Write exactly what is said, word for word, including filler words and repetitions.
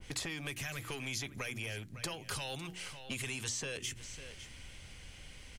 To mechanical music radio dot com. You can either search